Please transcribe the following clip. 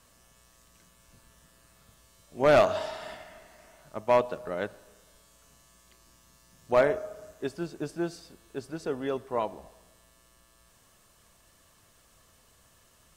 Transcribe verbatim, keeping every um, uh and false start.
Well, about that, right? Why is this, is this, is this a real problem?